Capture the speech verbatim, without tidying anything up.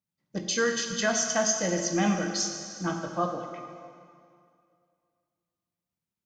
The church just tested its members, not the public.